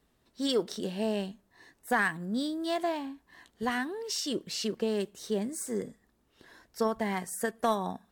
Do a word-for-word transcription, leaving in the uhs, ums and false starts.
尤其是长年日的冷飕飕的天时，做得湿度